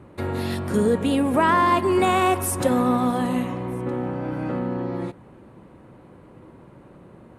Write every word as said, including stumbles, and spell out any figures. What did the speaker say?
could be right next door.